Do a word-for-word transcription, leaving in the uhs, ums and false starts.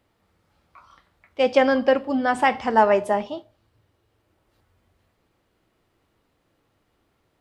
त्याच्यानंतर पुन्हा साठा लावायचा आहे.